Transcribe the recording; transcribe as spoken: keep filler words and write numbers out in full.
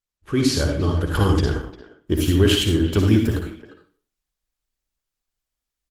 Preset, not the content. If you wish to delete the